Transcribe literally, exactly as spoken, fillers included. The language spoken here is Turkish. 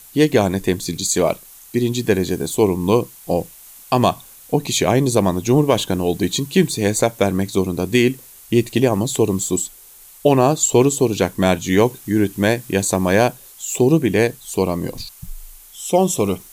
yegane temsilcisi var. Birinci derecede sorumlu o. Ama o kişi aynı zamanda Cumhurbaşkanı olduğu için kimseye hesap vermek zorunda değil, yetkili ama sorumsuz. Ona soru soracak merci yok, yürütme, yasamaya soru bile soramıyor. Son soru.